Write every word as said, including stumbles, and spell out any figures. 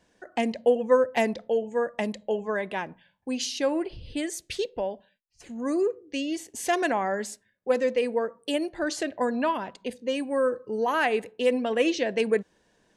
and over and over and over again. We showed his people through these seminars, whether they were in person or not. If they were live in Malaysia, they would